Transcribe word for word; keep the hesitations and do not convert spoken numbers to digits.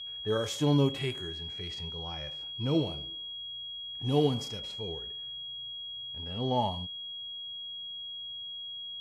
There are still no takers in facing Goliath. No one, no one steps forward. And then along